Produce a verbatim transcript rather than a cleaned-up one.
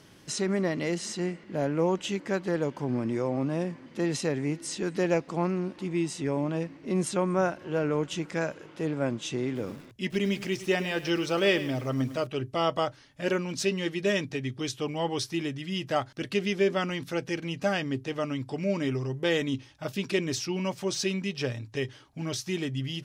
Semina in essi la logica della comunione, del servizio, della condivisione, insomma la logica del Vangelo. I primi cristiani a Gerusalemme, ha rammentato il Papa, erano un segno evidente di questo nuovo stile di vita perché vivevano in fraternità e mettevano in comune i loro beni affinché nessuno fosse indigente, uno stile di vita